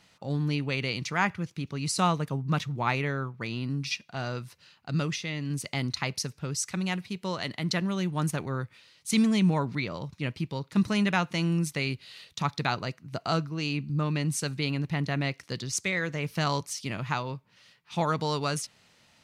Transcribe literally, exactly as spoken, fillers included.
only way to interact with people. You saw like a much wider range of emotions and types of posts coming out of people, and, and generally ones that were seemingly more real. You know, people complained about things. They talked about like the ugly moments of being in the pandemic, the despair they felt, you know, how horrible it was.